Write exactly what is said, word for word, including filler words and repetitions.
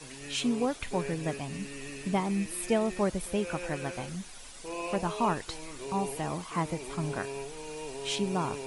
She worked for her living, then still for the sake of her living. For the heart also has its hunger. She loved.